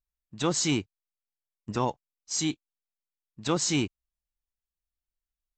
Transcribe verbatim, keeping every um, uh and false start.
女子、女子、女子。